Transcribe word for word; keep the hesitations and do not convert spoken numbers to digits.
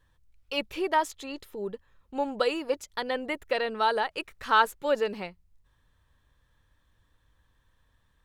ਇੱਥੇ ਦਾ street food Mumbai ਵਿੱਚ ਅਨੰਦਿਤ ਕਰਨ ਵਾਲਾ ਇੱਕ ਖ਼ਾਸ ਭੋਜਨ ਹੈ।